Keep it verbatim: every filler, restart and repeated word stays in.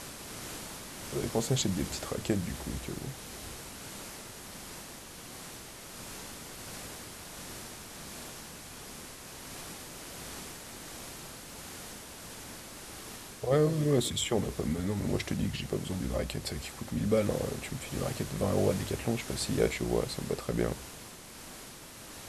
Faudrait qu'on s'achète des petites raquettes du coup. Que... Ouais, ouais, ouais, c'est sûr, on n'a pas... Mais non, mais moi je te dis que j'ai pas besoin d'une raquette ça, qui coûte mille balles, hein. Tu me files une raquette de vingt euros à Decathlon, je sais pas s'il y a, tu vois, ça me va très bien.